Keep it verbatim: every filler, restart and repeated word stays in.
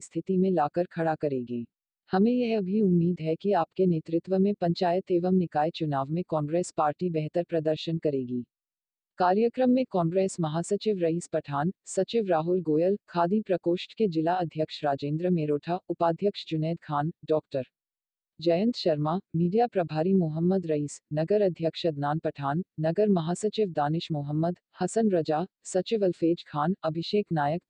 स्थिति में लाकर खड़ा करेगी। हमें यह भी उम्मीद है कि आपके नेतृत्व में पंचायत एवं निकाय चुनाव में कांग्रेस पार्टी बेहतर प्रदर्शन करेगी। कार्यक्रम में कांग्रेस महासचिव रईस पठान, सचिव राहुल गोयल, खादी प्रकोष्ठ के जिला अध्यक्ष राजेंद्र मेरोठा, उपाध्यक्ष जुनैद खान, डॉक्टर जयंत शर्मा, मीडिया प्रभारी मोहम्मद रईस, नगर अध्यक्ष अदनान पठान, नगर महासचिव दानिश मोहम्मद, हसन रजा, सचिव अल्फेज खान, अभिषेक नायक,